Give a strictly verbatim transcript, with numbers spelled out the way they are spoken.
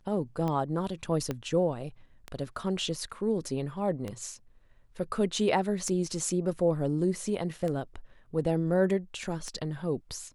Oh God, not a choice of joy, but of conscious cruelty and hardness. For could she ever cease to see before her Lucy and Philip, with their murdered trust and hopes,